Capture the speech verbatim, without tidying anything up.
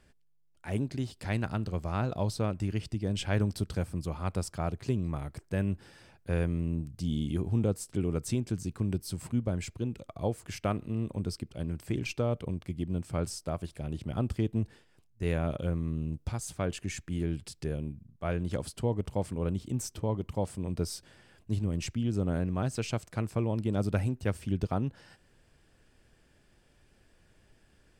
eigentlich keine andere Wahl, außer die richtige Entscheidung zu treffen, so hart das gerade klingen mag. Denn ähm, die Hundertstel oder Zehntelsekunde zu früh beim Sprint aufgestanden und es gibt einen Fehlstart und gegebenenfalls darf ich gar nicht mehr antreten. Der ähm, Pass falsch gespielt, der Ball nicht aufs Tor getroffen oder nicht ins Tor getroffen und das nicht nur ein Spiel, sondern eine Meisterschaft kann verloren gehen. Also da hängt ja viel dran.